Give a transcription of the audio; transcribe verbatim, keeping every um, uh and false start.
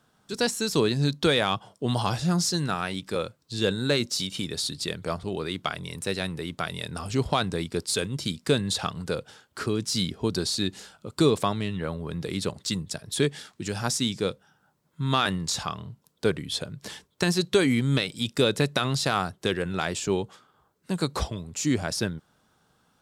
就在思索一件事，对啊，我们好像是拿一个人类集体的时间，比方说我的一百年再加你的一百年，然后去换的一个整体更长的科技或者是各方面人文的一种进展，所以我觉得它是一个漫长的旅程。但是对于每一个在当下的人来说，那个恐惧还是很